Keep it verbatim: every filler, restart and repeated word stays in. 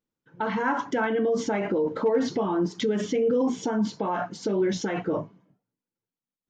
A half-dynamo cycle corresponds to a single sunspot solar cycle.